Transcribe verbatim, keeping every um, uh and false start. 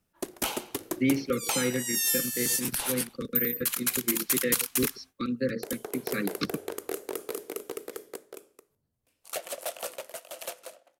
These lopsided representations were incorporated into history textbooks on the respective sites.